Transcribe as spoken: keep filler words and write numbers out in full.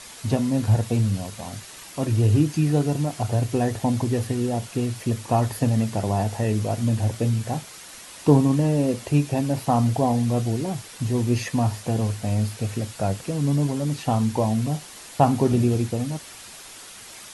जब मैं घर पे नहीं होता हूँ। और यही चीज़ अगर मैं अदर प्लेटफॉर्म को, जैसे ये आपके फ्लिपकार्ट से मैंने करवाया था, एक बार मैं घर पे नहीं था, तो उन्होंने ठीक है मैं शाम को आऊँगा बोला। जो विश मास्टर होते हैं इसके फ्लिपकार्ट के, उन्होंने बोला मैं शाम को आऊँगा, शाम को डिलीवरी करूँगा।